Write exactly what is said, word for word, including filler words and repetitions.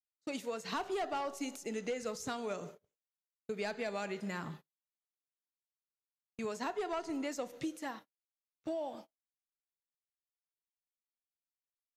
So if he was happy about it in the days of Samuel, he'll be happy about it now. He was happy about it in the days of Peter, Paul.